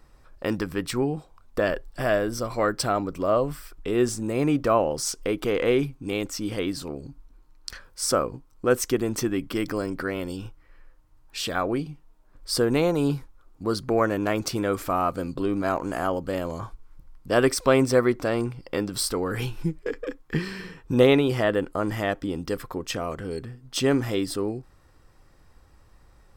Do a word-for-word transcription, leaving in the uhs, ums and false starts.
individual that has a hard time with love is Nanny Dawes, aka Nancy Hazel. So, let's get into the giggling granny, shall we? So Nanny was born in nineteen oh five in Blue Mountain, Alabama. That explains everything. End of story. Nanny had an unhappy and difficult childhood. Jim Hazel